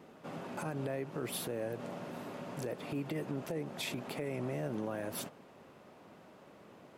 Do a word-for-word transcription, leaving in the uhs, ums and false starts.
A neighbor said that he didn't think she came in last